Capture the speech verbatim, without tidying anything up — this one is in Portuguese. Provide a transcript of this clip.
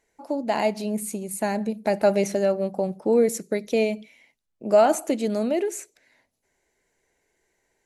Faculdade em si, sabe? Para talvez fazer algum concurso, porque gosto de números,